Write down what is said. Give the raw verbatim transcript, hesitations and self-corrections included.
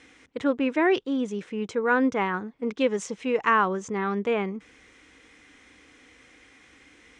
It will be very easy for you to run down and give us a few hours now and then.